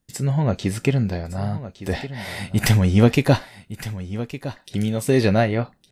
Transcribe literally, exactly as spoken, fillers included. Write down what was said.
いつの方が気づけるんだよなって言っても言い訳か。言っても言い訳か。君のせいじゃないよ。